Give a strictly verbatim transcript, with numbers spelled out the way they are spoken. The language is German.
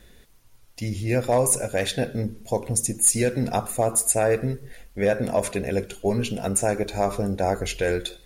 Die hieraus errechneten prognostizierten Abfahrtszeiten werden auf den elektronischen Anzeigetafeln dargestellt.